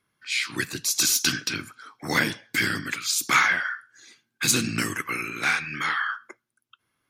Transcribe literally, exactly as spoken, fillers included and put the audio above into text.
with its distinctive white pyramidal spire, as a notable landmark.